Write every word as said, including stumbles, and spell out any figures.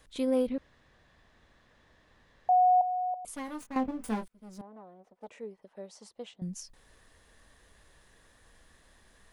She laid her satisfied himself with his own eyes of the truth of her suspicions.